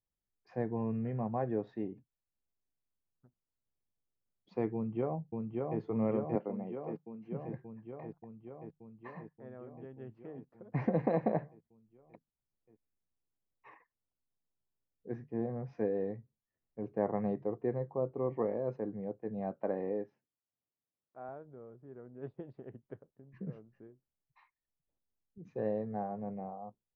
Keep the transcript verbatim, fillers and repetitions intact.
Según mi mamá, yo sí. Según yo, eso no era un remake. Era un J J Jacob. Es que no sé. El Terrenator tiene cuatro ruedas, el mío tenía tres. Ah, no, si era un J J Jacob, entonces. Sí, no, no, no.